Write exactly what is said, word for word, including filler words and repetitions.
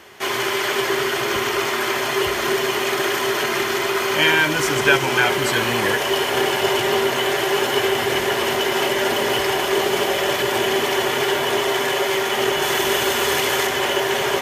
And this is definitely not precision work.